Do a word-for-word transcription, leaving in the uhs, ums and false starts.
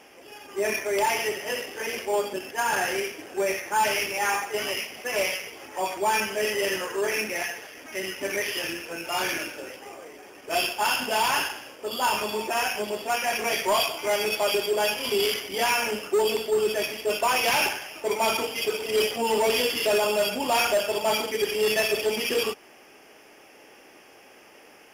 You've created history for today. We're paying out in excess of one million ringgit in commissions and bonuses. Dan Anda telah memusnahkan rekod kerana pada bulan ini yang bonus-bonus yang kita bayar, termasuk kita punya full royalty dalam enam bulan dan termasuk kita punya net commission